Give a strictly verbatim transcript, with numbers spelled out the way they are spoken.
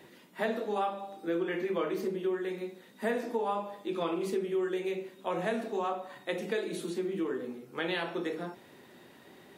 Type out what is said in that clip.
Health को आप regulatory body से भी जोड़ लेंगे, हेल्थ को आप इकोनॉमी से भी जोड़ लेंगे और हेल्थ को आप एथिकल इशू से भी जोड़ लेंगे। मैंने आपको देखा